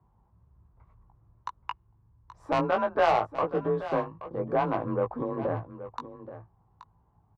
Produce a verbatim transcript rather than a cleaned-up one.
Sandana da Orthodox yɛ Ghana mbrakunyin da.